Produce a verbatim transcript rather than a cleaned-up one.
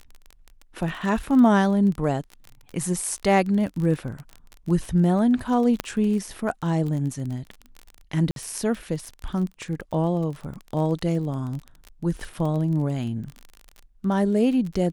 For half a mile in breadth is a stagnant river, with melancholy trees for islands in it, and a surface punctured all over, all day long, with falling rain. My Lady Dead